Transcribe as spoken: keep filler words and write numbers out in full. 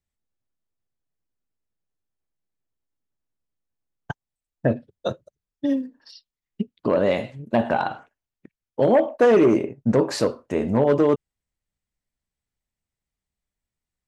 結構ね、なんか、思ったより読書って能動